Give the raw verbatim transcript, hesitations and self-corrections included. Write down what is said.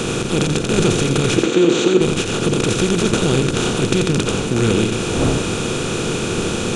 and I don't think I should feel so much about the thing at the time. I didn't, really.